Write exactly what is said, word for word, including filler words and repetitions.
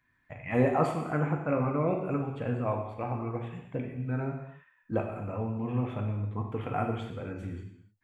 يعني اصلا انا حتى لو هنقعد انا ما كنتش عايز اقعد بصراحه، ولا اروح في حته، لان انا لا، انا اول مره، فانا متوتر، فالقعده مش تبقى لذيذه.